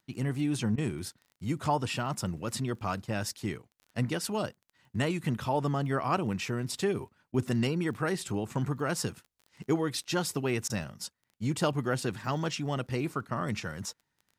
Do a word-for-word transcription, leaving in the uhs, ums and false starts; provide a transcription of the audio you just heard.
interviews, or news, you call the shots on what's in your podcast queue. And guess what? Now you can call them on your auto insurance too, with the Name Your Price tool from Progressive. It works just the way it sounds. You tell Progressive how much you want to pay for car insurance,